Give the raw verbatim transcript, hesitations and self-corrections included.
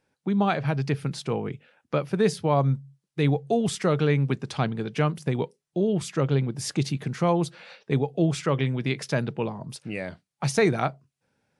we might have had a different story. But for this one, they were all struggling with the timing of the jumps. They were all struggling with the skitty controls. They were all struggling with the extendable arms. Yeah. I say that,